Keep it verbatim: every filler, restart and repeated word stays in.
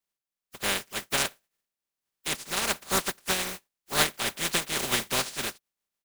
Okay, like that. It's not a perfect thing, right? I do think it will be busted at